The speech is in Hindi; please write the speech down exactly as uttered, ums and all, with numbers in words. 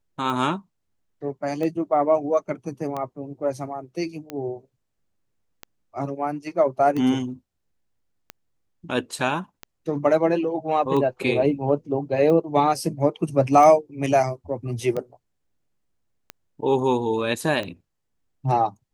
हाँ हाँ। तो पहले जो बाबा हुआ करते थे वहां पे, उनको ऐसा मानते हैं कि वो हनुमान जी का अवतार ही थे। हम्म। अच्छा। तो बड़े बड़े लोग वहां पे जाते हैं ओके। भाई, बहुत लोग गए और वहां से बहुत कुछ बदलाव मिला है उनको अपने जीवन में। ओहो हो, ऐसा है। हाँ।